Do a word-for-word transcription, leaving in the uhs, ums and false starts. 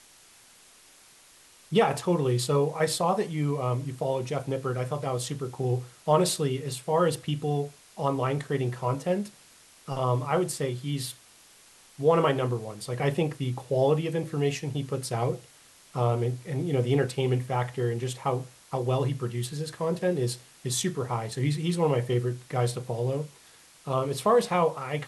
Yeah, totally. So I saw that you um, you follow Jeff Nippard. I thought that was super cool. Honestly, as far as people online creating content, um, I would say he's one of my number ones. Like I think the quality of information he puts out, um, and, and you know the entertainment factor and just how how well he produces his content is is super high. So he's he's one of my favorite guys to follow. Um, as far as how I